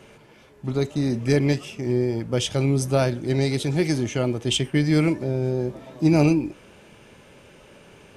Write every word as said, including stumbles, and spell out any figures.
Buradaki dernek e, başkanımız dahil emeğe geçen herkese şu anda teşekkür ediyorum. E, inanın